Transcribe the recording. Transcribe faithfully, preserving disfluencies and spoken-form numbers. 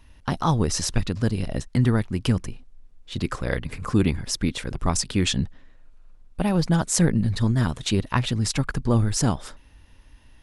"I always suspected Lydia as indirectly guilty," she declared in concluding her speech for the prosecution, "but I was not certain until now that she had actually struck the blow herself."